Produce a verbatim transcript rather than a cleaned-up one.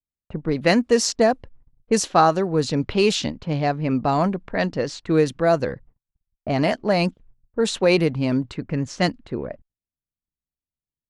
To prevent this step, his father was impatient to have him bound apprentice to his brother, and at length persuaded him to consent to it.